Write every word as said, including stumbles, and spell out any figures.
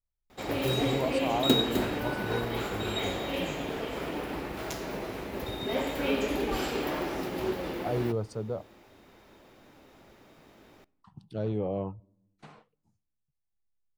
هو اصلا عمل المصل ده هو كمان كده. ايوه صدق. ايوه اه.